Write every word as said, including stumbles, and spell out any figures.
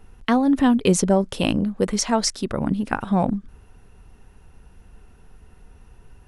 Alan found Isabel King with his housekeeper when he got home.